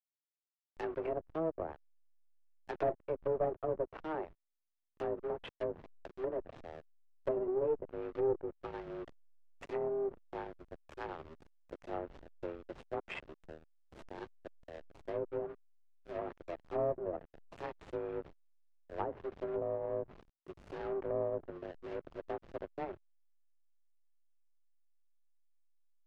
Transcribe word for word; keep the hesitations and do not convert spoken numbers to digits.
And we had a program. And that people went over time, as much as a minute ahead, then immediately we would be fined tens of thousands of pounds because of the disruption to staff at the stadium. We had to get home, we had to get taxis, licensing laws, and sound laws, and the neighborhood, that sort of thing.